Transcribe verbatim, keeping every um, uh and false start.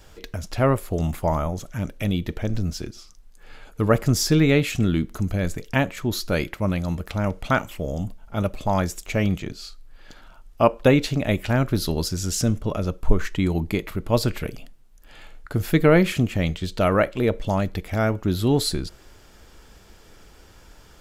as Terraform files and any dependencies. The reconciliation loop compares the actual state running on the cloud platform and applies the changes. Updating a cloud resource is as simple as a push to your Git repository. Configuration changes directly applied to cloud resources